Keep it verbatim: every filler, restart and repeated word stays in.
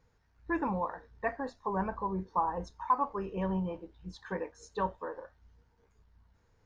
Furthermore, Becker's polemical replies probably alienated his critics still further.